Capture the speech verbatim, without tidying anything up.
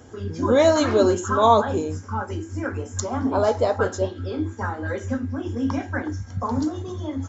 Really, really small key. I like that picture. The inside is completely different. Only the inside.